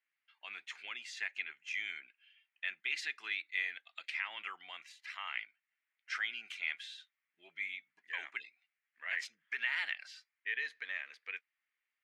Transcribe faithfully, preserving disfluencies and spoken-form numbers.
on the twenty-second of June. And basically in a calendar month's time, training camps will be yeah. opening. Right. It's bananas. It is bananas, but it,